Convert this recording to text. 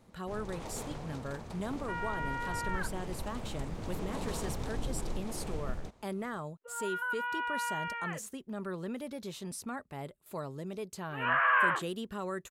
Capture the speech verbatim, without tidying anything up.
Power ranked Sleep Number number one in customer satisfaction with mattresses purchased in-store. And now, save fifty percent on the Sleep Number limited edition smart bed for a limited time. For J D Power